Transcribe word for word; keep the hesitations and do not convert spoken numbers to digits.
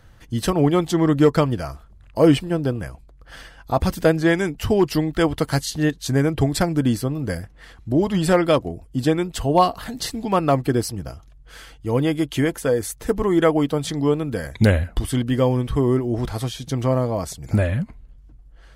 이천오 년쯤으로 기억합니다. 어휴, 십 년 됐네요. 아파트 단지에는 초, 중 때부터 같이 지내는 동창들이 있었는데 모두 이사를 가고 이제는 저와 한 친구만 남게 됐습니다. 연예계 기획사의 스텝으로 일하고 있던 친구였는데 네. 부슬비가 오는 토요일 오후 다섯 시쯤 전화가 왔습니다. 네.